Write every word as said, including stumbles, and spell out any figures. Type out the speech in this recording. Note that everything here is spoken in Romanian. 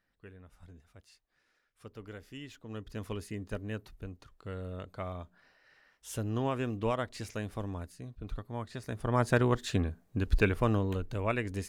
cu ele în afară de a face fotografii și cum noi putem folosi internetul pentru că ca să nu avem doar acces la informații, pentru că acum acces la informații are oricine. De pe telefonul tău, Alex,